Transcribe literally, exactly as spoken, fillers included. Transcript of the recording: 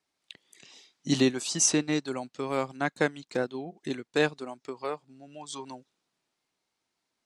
Il est le fils aîné de l'empereur Naka Mikado et le père de l'empereur Momozono.